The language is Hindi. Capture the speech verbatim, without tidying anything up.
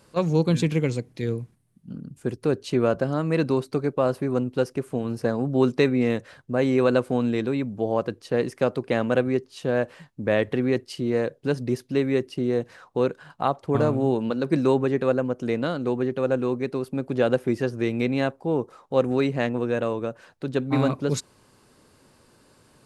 आप वो कंसिडर कर सकते हो। हम्म, फिर तो अच्छी बात है। हाँ, मेरे दोस्तों के पास भी वन प्लस के फ़ोन्स हैं, वो बोलते भी हैं भाई ये वाला फ़ोन ले लो, ये बहुत अच्छा है, इसका तो कैमरा भी अच्छा है, बैटरी भी अच्छी है, प्लस डिस्प्ले भी अच्छी है। और आप थोड़ा हाँ वो मतलब कि लो बजट वाला मत लेना, लो बजट वाला लोगे तो उसमें कुछ ज़्यादा फीचर्स देंगे नहीं आपको, और वही हैंग वगैरह होगा। तो जब भी हाँ वन प्लस उस